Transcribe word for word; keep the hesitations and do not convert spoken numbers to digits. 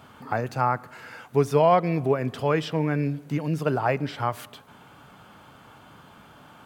Alltag, wo Sorgen, wo Enttäuschungen, die unsere Leidenschaft